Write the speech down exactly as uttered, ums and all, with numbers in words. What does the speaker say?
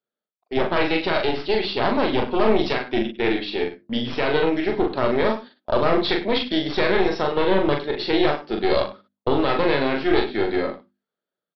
Yapay zeka eski bir şey ama yapılamayacak dedikleri bir şey. Bilgisayarların gücü kurtarmıyor. Adam çıkmış bilgisayarlar insanlara makine şey yaptı diyor. Onlardan enerji üretiyor diyor.